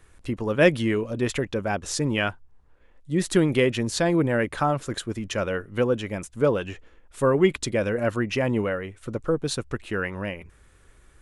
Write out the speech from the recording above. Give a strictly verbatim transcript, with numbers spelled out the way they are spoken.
people of Egu, a district of Abyssinia, used to engage in sanguinary conflicts with each other, village against village, for a week together every January for the purpose of procuring rain.